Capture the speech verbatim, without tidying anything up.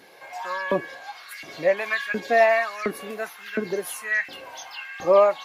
तो मेले में चलते हैं और सुंदर सुंदर दृश्य और